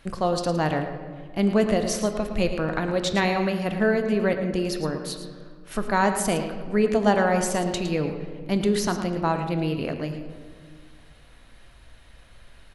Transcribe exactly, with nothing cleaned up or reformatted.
enclosed a letter, and with it a slip of paper on which Naomi had hurriedly written these words: "For God's sake, read the letter I send to you, and do something about it immediately."